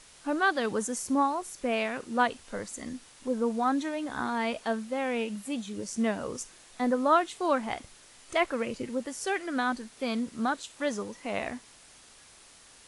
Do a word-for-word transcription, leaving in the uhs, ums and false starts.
Her mother was a small, spare, light person, with a wandering eye, a very exiguous nose, and a large forehead, decorated with a certain amount of thin, much frizzled hair.